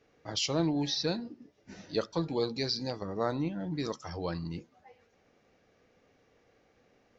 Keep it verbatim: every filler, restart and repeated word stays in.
Ɛecra n wussan yeqqel-d urgaz-nni abeṛṛani armi d lqahwa-nni.